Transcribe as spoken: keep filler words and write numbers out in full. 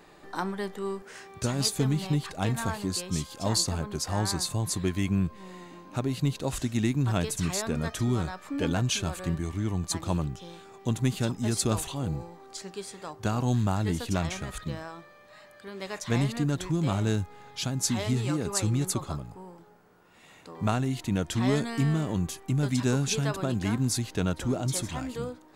Da es für mich nicht einfach ist, mich außerhalb des Hauses fortzubewegen, habe ich nicht oft die Gelegenheit, mit der Natur, der Landschaft in Berührung zu kommen und mich an ihr zu erfreuen. Darum male ich Landschaften. Wenn ich die Natur male, scheint sie hierher zu mir zu kommen. Male ich die Natur immer und immer wieder, scheint mein Leben sich der Natur anzugleichen.